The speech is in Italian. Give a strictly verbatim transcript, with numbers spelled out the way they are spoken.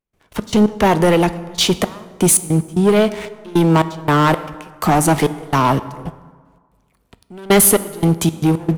facendo perdere la capacità di sentire e immaginare che cosa vede l'altro. Non essere gentili vuol